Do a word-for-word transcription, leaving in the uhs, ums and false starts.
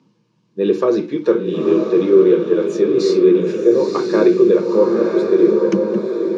Nelle fasi più tardive ulteriori alterazioni si verificano a carico della corna posteriore.